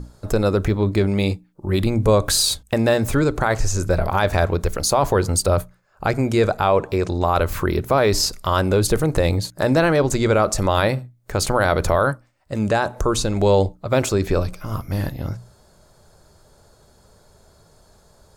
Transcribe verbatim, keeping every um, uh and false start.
Then other people have given me reading books. And then through the practices that I've had with different softwares and stuff, I can give out a lot of free advice on those different things. And then I'm able to give it out to my customer avatar. And that person will eventually feel like, oh man, you know,